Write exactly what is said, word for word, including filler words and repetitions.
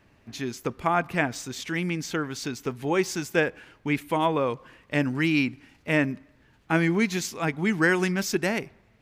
the podcasts, the streaming services, the voices that we follow and read. And I mean, we just, like, we rarely miss a day.